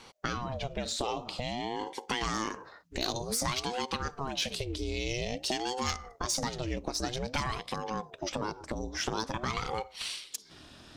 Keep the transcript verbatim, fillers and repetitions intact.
Áudio, pessoal, que pelo site do Ventana à Noite aqui, que, que liga a cidade do Rio com a cidade de Niterói, que é onde eu costumo, que eu costumo trabalhar, né?